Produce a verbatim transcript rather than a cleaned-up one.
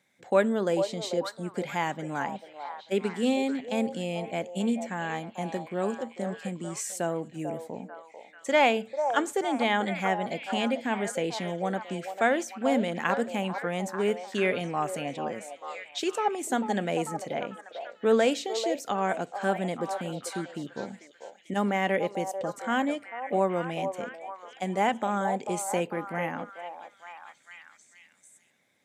important relationships you could have in life. They begin and end at any time, and the growth of them can be so beautiful. Today, I'm sitting down and having a candid conversation with one of the first women I became friends with here in Los Angeles. She taught me something amazing today. Relationships are a covenant between two people, no matter if it's platonic or romantic, and that bond is sacred ground.